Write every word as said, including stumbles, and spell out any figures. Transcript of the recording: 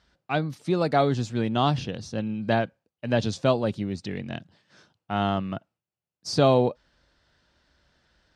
I feel like I was just really nauseous, and that and that just felt like he was doing that. Um, so